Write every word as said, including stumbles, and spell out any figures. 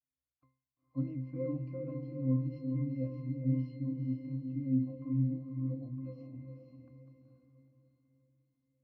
En effet, aucun bâtiment destiné à cette mission n'est actuellement prévu pour le remplacer.